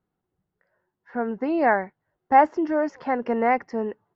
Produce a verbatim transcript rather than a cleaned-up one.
From there, passengers can connect to an